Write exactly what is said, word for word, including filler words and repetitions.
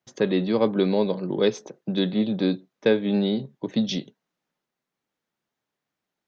Installé durablement dans l'ouest de l'île de Taveuni aux Fidji.